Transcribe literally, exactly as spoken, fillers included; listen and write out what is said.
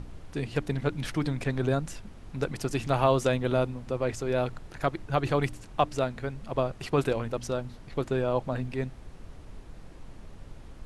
ich habe den halt im Studium kennengelernt und hat mich zu sich nach Hause eingeladen und da war ich so, ja, habe hab ich auch nicht absagen können, aber ich wollte ja auch nicht absagen. Ich wollte ja auch mal hingehen.